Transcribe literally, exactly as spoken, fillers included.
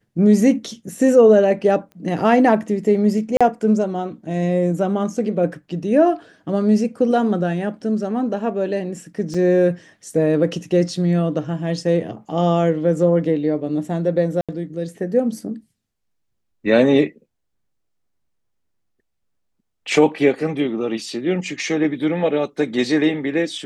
Müziksiz olarak yap, e, aynı aktiviteyi müzikli yaptığım zaman e, zaman su gibi akıp gidiyor. Ama müzik kullanmadan yaptığım zaman daha böyle hani sıkıcı, işte vakit geçmiyor, daha her şey ağır ve zor geliyor bana. Sen de benzer duygular hissediyor musun? Yani çok yakın duyguları hissediyorum. Çünkü şöyle bir durum var. Hatta geceleyin bile